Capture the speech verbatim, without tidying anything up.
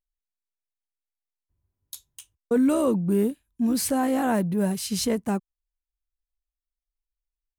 olóògbé musa yar'adua ṣiṣẹ́ takuntakun